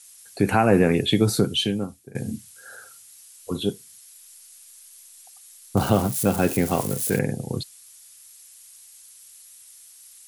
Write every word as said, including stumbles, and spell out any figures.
对他来讲也是一个损失呢。对，我觉啊，那还挺好的。对我